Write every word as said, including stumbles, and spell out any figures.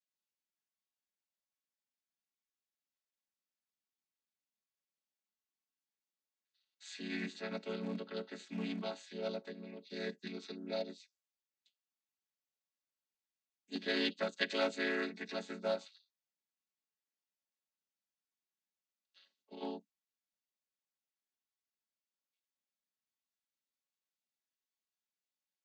Sí, suena a todo el mundo, creo que es muy invasiva la tecnología y los celulares. ¿Y qué dictas? ¿Qué clase, qué clases das? O